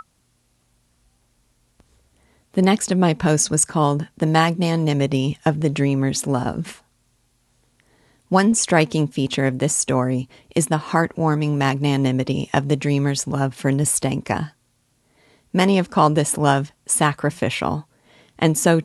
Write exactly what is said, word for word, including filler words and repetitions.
The next of my posts was called The Magnanimity of the Dreamer's Love. One striking feature of this story is the heartwarming magnanimity of the dreamer's love for Nastenka. Many have called this love sacrificial, and so